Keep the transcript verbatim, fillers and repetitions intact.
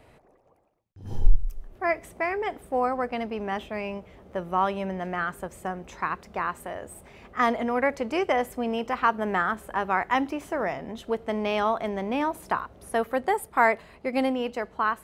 For experiment four, we're going to be measuring the volume and the mass of some trapped gases. And in order to do this, we need to have the mass of our empty syringe with the nail in the nail stop. So for this part, you're going to need your plastic